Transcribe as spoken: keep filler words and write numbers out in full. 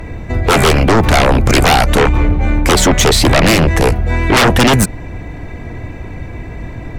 e venduta a un privato che successivamente la utilizzò